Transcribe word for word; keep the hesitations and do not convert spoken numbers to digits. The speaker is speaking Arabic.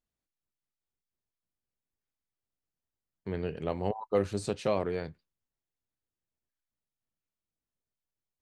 من غ- لما هم ما كانوش لسه اتشهروا يعني.